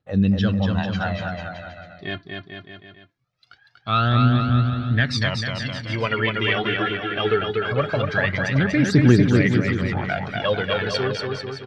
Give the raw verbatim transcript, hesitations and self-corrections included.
and then and jump then on jump that train. Yeah, yeah, yeah, yeah, yeah. Um, next, next up, up, you want to read the Elder, Elder, Elder, Elder, I want to call them dragons, and they're basically the dragons format, the Elder Dinosaurs.